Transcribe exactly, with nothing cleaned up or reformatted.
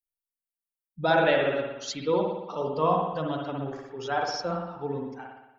Va rebre de Posidó el do de metamorfosar-se a voluntat.